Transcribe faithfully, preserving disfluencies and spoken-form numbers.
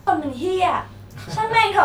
คนหนึ่งเฮียช่างแม่งเถ